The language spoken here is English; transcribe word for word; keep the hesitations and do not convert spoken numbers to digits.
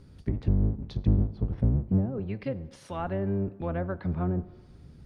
to, to do that sort of thing? No, you could slot in whatever component